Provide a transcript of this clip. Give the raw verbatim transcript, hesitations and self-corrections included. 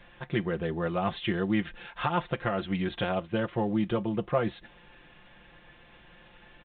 exactly where they were last year. We've half the cars we used to have, therefore we doubled the price.